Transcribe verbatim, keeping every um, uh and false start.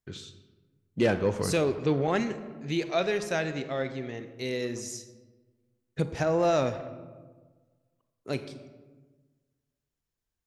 Just yeah, go for it. So the one, the other side of the argument is Capella, like